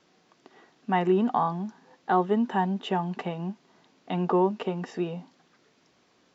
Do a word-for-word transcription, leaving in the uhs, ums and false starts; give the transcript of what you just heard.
Mylene Ong Alvin Tan Cheong Kheng and Goh Keng Swee